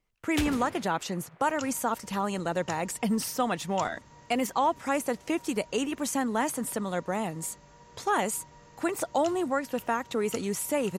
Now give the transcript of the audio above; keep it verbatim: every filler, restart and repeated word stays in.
premium luggage options, buttery soft Italian leather bags, and so much more. And is all priced at fifty to eighty percent less than similar brands. Plus, Quince only works with factories that use safe,